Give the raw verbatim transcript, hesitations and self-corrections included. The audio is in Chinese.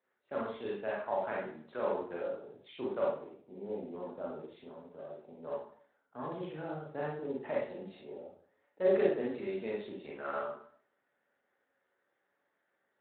像是在浩瀚宇宙的树洞里，里面用这样的形容词来形容，然后就觉得实在是太神奇了。但是更神奇的一件事情呢，